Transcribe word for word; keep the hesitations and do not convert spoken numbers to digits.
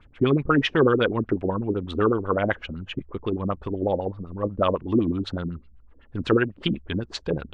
Feeling pretty sure that Winterbourne would observe her action, she quickly went up to the wall and rubbed out Luz and inserted keep in its stead.